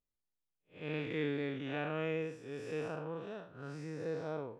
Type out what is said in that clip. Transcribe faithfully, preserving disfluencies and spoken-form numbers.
Eh, ya no es, es algo, ya, no es algo.